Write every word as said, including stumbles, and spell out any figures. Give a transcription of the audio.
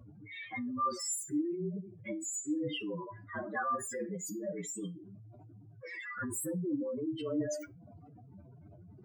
and the most smooth and spiritual Havdalah service you've ever seen. On Sunday morning, join us